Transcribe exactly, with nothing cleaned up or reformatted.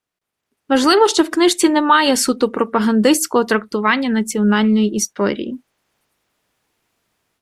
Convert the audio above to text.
Важливо, що в книжці немає суто пропагандистського трактування національної історії.